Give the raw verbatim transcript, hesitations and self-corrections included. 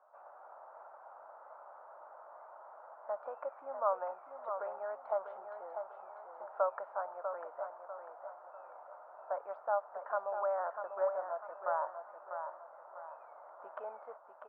Now take a few moments to bring your attention to and focus on your breathing. Let yourself become aware of the rhythm of your breath. Begin to